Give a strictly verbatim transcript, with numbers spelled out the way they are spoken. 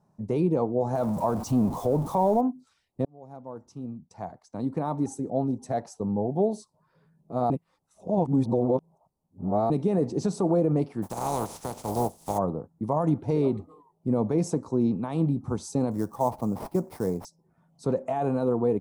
data, we'll have our team cold call them, and we'll have our team text. Now, you can obviously only text the mobiles. Uh, and again, it's just a way to make your dollar stretch a little farther. You've already paid, you know, basically ninety percent of your cost on the skip trades. So to add another way to